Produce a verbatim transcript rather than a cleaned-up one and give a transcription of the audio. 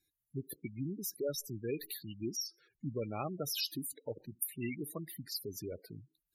Mit Beginn des Ersten Weltkrieges übernahm das Stift auch die Pflege von Kriegsversehrten.